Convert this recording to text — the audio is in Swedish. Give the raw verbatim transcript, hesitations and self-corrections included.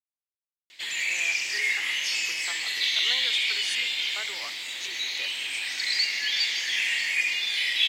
Men just för att slippa då gicket.